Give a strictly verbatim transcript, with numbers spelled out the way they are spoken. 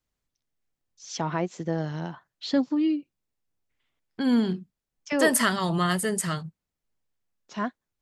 小孩子的胜负欲，嗯，正就常好吗？正常。啥？